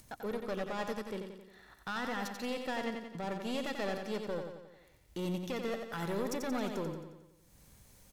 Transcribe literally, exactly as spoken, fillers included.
ഒരു കൊലപാതകത്തിൽ ആ രാഷ്ട്രീയക്കാരൻ വർഗീയത കലർത്തിയപ്പോ എനിക്കത് അരോചകമായി തോന്നി.